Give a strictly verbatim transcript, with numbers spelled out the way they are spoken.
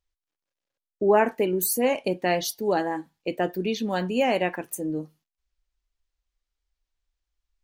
Uharte luze eta estua da, eta turismo handia erakartzen du.